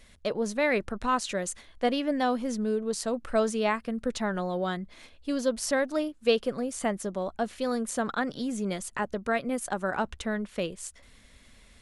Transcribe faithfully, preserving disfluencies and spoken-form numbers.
It was very preposterous that even though his mood was so prosaic and paternal a one, he was absurdly, vacantly sensible of feeling some uneasiness at the brightness of her upturned face.